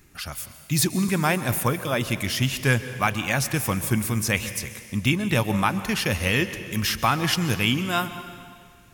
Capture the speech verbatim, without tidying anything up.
schaffen. Diese ungemein erfolgreiche Geschichte war die erste von fünfundsechzig, in denen der romantische Held im spanischen Reina